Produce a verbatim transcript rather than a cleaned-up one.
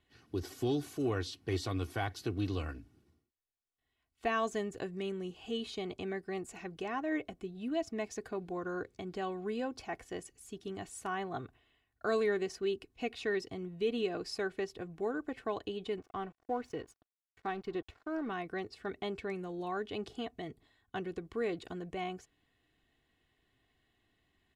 with full force based on the facts that we learn. Thousands of mainly Haitian immigrants have gathered at the U S Mexico border in Del Rio, Texas, seeking asylum. Earlier this week, pictures and video surfaced of Border Patrol agents on horses trying to deter migrants from entering the large encampment under the bridge on the banks